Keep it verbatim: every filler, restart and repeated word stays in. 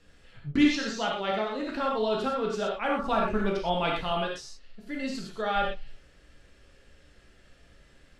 Be sure to slap a like on it. Leave a comment below. Tell me what's up. I reply to pretty much all my comments. If you're new, subscribe.